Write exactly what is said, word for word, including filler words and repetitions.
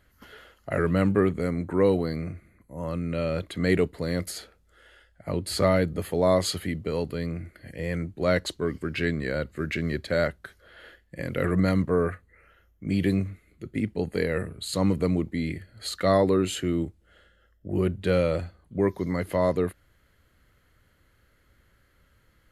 I remember them growing on uh, tomato plants outside the Philosophy Building in Blacksburg, Virginia, at Virginia Tech. And I remember meeting the people there. Some of them would be scholars who would uh, work with my father